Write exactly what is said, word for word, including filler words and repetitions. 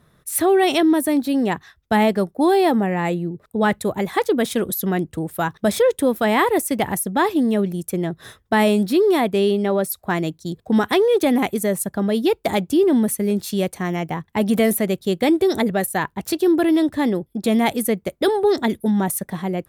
Sauran 'yan mazan jinya baya ga goya marayu wato Alhaji Bashir Usman Tofa. Bashir Tofa ya rasu da asbahin yau Litinin bayan jinya da yi na wasu kwanaki kuma an yi jana'izarsa kamar yadda addinin musulunci ya tanada a gidansa da ke gandun Albasa a cikin birnin Kano, jana'izar da ɗimbin al'umma suka halatta.